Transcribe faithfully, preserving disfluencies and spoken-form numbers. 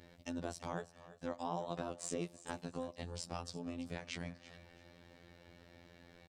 And the best part? They're all about safe, ethical, and responsible manufacturing.